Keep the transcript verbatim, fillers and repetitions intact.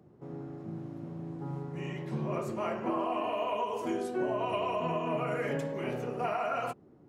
Because my mouth is wide with laughter.